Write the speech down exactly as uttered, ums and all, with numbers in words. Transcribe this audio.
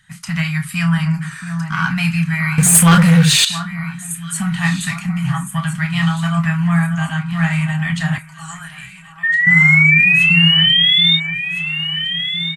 If today you're feeling uh, maybe very sluggish, sometimes it can be helpful to bring in a little bit more of that upright, energetic quality. Um, if you're